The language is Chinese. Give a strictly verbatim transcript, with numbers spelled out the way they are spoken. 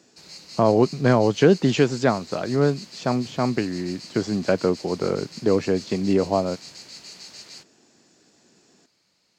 啊，我没有，我觉得的确是这样子啊，因为相相比于就是你在德国的留学经历的话呢，